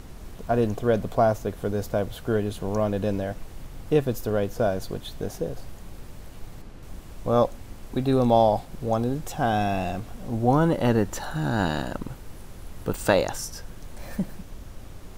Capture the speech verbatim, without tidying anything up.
I didn't thread the plastic for this type of screw, I just run it in there, if it's the right size, which this is. Well, we do them all one at a time. One at a time, but fast.